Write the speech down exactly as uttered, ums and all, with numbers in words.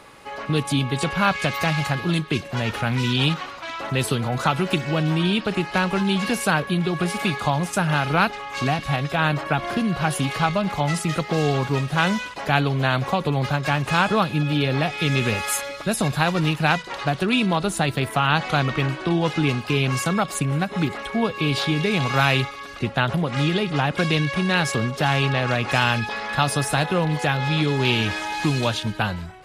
เมื่อจีนเป็นเจ้าภาพจัดการแข่งขันโอลิมปิกในครั้งนี้ในส่วนของข่าวธุรกิจวันนี้ไปติดตามกรณียุทธศาสตร์อินโดแปซิฟิกของสหรัฐและแผนการปรับขึ้นภาษีคาร์บอนของสิงคโปร์รวมทั้งการลงนามข้อตกลงทางการค้าระหว่างอินเดียและเอมิเรตส์และส่งท้ายวันนี้ครับแบตเตอรี่มอเตอร์ไซค์ไฟฟ้ากลายมาเป็นตัวเปลี่ยนเกมสำหรับสิงห์นักบิดทั่วเอเชียได้อย่างไรติดตามทั้งหมดนี้และอีกหลายประเด็นที่น่าสนใจในรายการข่าวสดสายตรงจาก วี โอ เอ กรุงวอชิงตัน